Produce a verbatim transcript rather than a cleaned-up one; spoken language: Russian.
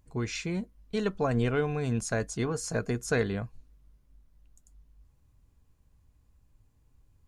текущие или планируемые инициативы с этой целью.